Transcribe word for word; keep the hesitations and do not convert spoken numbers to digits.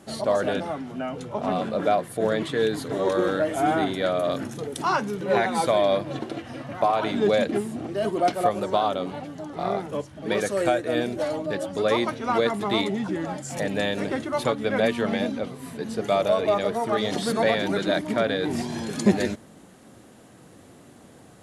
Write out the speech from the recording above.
started um, about four inches, or the uh, hacksaw body width from the bottom. Uh, made a cut in its blade width deep, and then took the measurement of, it's about a you know three inch span that that cut is, and then